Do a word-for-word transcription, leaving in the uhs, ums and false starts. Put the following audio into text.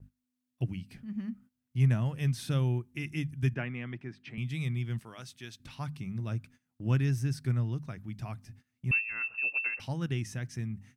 a week. Mm-hmm. You know, and so it, it the dynamic is changing, and even for us just talking, like, what is this going to look like? We talked, you know, holiday sex, and